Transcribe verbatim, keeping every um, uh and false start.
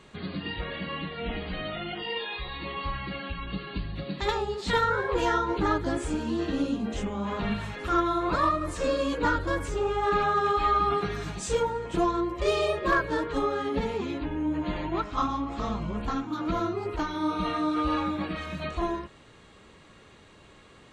背上了那个西装，扛起那个枪，雄壮的那个队伍浩浩荡荡。